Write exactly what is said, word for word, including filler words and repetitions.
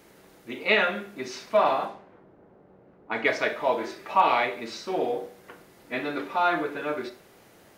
The M is Fa. I guess I call this pi is Sol. And then the pi with another